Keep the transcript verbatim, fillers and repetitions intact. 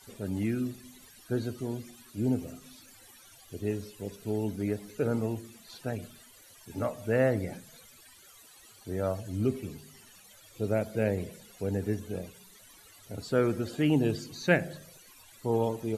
of a new physical universe. It is what's called the eternal state. It's not there yet. We are looking to that day when it is there. And so the scene is set for the